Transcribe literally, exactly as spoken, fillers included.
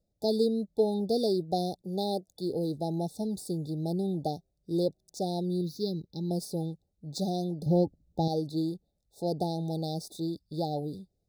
ꯀꯥꯂꯤꯝꯄꯣꯡꯗ ꯂꯩꯕ ꯅꯥꯠꯀꯤ ꯑꯣꯏꯕ ꯃꯐꯝꯁꯤꯡꯒꯤ ꯃꯅꯨꯡꯗ ꯂꯦꯞꯆꯥ ꯃ꯭ꯌꯨꯖꯤꯌꯝ ꯑꯃꯁꯨꯡ ꯓꯥꯡ ꯙꯣꯛ ꯄꯥꯜꯔꯤ ꯐꯣꯗꯥꯡ ꯃꯣꯅꯥꯁꯇ꯭ꯔꯤ ꯌꯥꯎꯏ꯫